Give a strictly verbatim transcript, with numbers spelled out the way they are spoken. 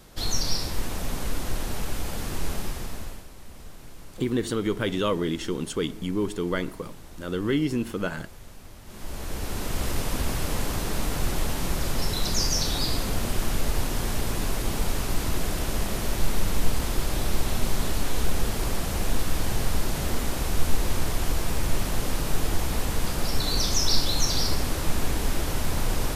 Even if some of your pages are really short and sweet, you will still rank well. Now the reason for that